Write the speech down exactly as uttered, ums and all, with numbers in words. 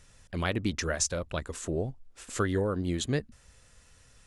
Am I to be dressed up like a fool for your amusement?